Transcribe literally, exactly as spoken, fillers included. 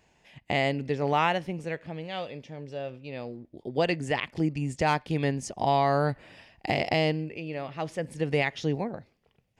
And there's a lot of things that are coming out in terms of, you know, what exactly these documents are and, you know, how sensitive they actually were.